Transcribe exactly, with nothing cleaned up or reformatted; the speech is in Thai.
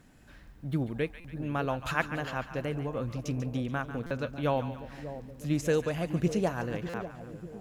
อยู่ด้วยมาลองพักนะครับจะได้รู้ว่าเออจริงๆมันดีมากผมจะยอมรีเซิร์ฟไว้ให้คุณพิชยาเลยครับ